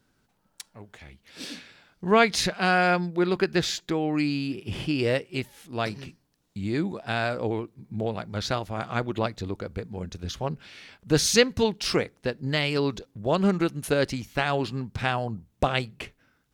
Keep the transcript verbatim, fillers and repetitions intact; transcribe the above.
Okay. Right. Um, we'll look at this story here. If, like you, uh, or more like myself, I, I would like to look a bit more into this one. The simple trick that nailed one hundred thirty thousand pound bike